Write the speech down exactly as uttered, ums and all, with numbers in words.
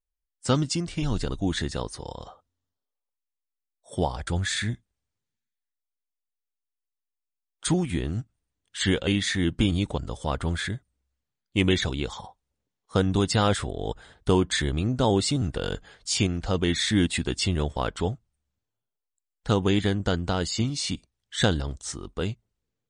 咱们今天要讲的故事叫做化妆师。朱云是 A 市殡仪馆的化妆师，因为手艺好，很多家属都指名道姓的请他为逝去的亲人化妆。他为人胆大心细，善良慈悲，